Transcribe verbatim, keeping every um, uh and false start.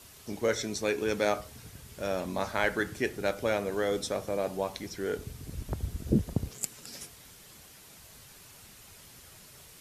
some questions lately about uh, my hybrid kit that I play on the road, so I thought I'd walk you through it.